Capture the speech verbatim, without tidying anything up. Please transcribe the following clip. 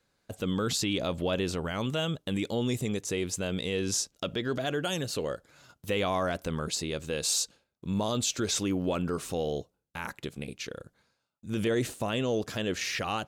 at the mercy of what is around them. And the only thing that saves them is a bigger, badder dinosaur. They are at the mercy of this monstrously wonderful act of nature. The very final kind of shot